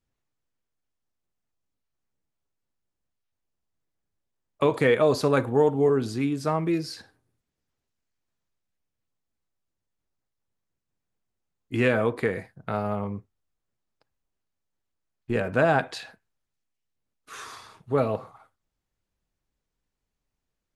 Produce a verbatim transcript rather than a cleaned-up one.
Okay. Oh, so like World War Z zombies? Yeah, okay. Um, yeah, that, well,